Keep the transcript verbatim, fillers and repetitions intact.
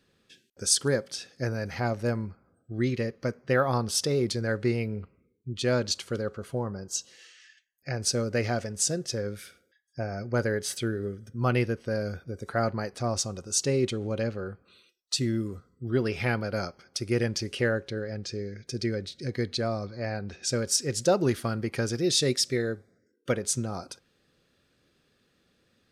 the script and then have them read it, but they're on stage and they're being judged for their performance. And so they have incentive, uh, whether it's through money that the that the crowd might toss onto the stage or whatever, to really ham it up, to get into character and to to do a, a good job. And so it's it's doubly fun because it is Shakespeare, but it's not.